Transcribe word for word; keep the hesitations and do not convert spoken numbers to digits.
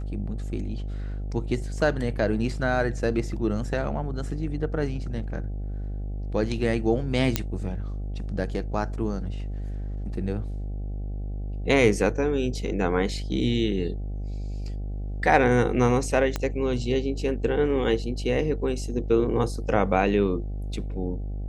Fiquei muito feliz. Porque tu sabe, né, cara? O início na área de cibersegurança é uma mudança de vida pra gente, né, cara? Pode ganhar igual um médico, velho. Tipo, daqui a quatro anos. Entendeu? É, exatamente. Ainda mais que, cara, na, na nossa área de tecnologia, a gente entrando, a gente é reconhecido pelo nosso trabalho, tipo,